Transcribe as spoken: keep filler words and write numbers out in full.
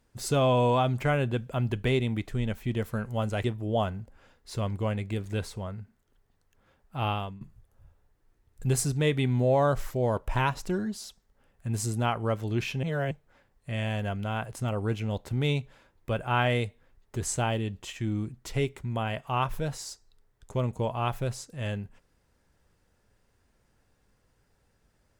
So I'm trying to, de- I'm debating between a few different ones. I give one, so I'm going to give this one. Um, and this is maybe more for pastors, and this is not revolutionary, and I'm not, it's not original to me, but I decided to take my office, quote unquote office, and